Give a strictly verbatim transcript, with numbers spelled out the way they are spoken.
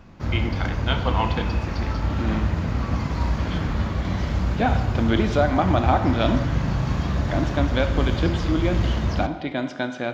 Gegenteil, ne, von Authentizität. Ja, dann würde ich sagen, machen wir einen Haken dran. Ganz, ganz wertvolle Tipps, Julian. Ich danke dir ganz, ganz herzlich.